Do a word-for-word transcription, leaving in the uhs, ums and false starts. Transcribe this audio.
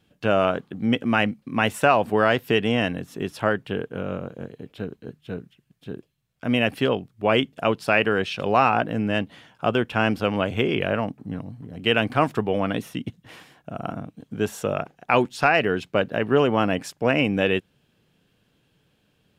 uh, my myself where I fit in. It's it's hard to uh, to, to to. I mean, I feel white, outsiderish a lot, and then other times I'm like, hey, I don't, you know, I get uncomfortable when I see uh, this uh, outsiders. But I really want to explain that it.